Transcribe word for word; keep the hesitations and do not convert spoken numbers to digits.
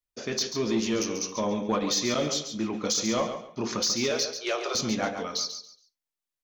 fets prodigiosos com guaricions, bilocació, profecies i altres miracles.